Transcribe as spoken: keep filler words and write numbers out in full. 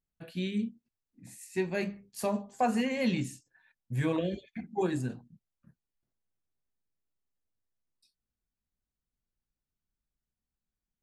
que você vai só fazer eles. Violão é outra coisa.